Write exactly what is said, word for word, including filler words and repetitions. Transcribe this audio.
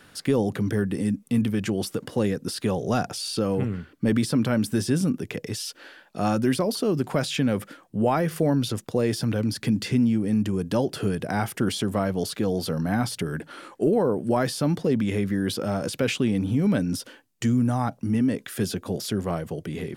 skill compared to in- individuals that play at the skill less. So hmm. maybe sometimes this isn't the case. Uh, there's also the question of why forms of play sometimes continue into adulthood after survival skills are mastered, or why some play behaviors, uh, especially in humans, do not mimic physical survival behavior.